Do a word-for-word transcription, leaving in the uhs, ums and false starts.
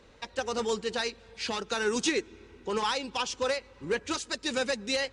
একটা কথা বলতে চাই, সরকারের উচিত কোনো আইন পাশ করে রেট্রোস্পেক্টিভ এফেক্ট দিয়ে